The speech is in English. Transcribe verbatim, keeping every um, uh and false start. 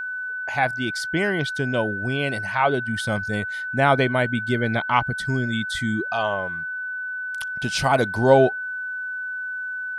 have the experience to know when and how to do something, now they might be given the opportunity to um to try to grow